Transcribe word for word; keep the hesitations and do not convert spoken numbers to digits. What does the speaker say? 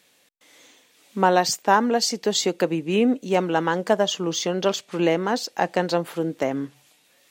Malestar amb la situació que vivim i amb la manca de solucions als problemes a què ens enfrontem.